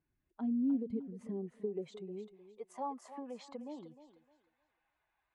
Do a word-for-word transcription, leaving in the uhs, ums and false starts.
I knew that it would sound foolish to you. It sounds foolish to me.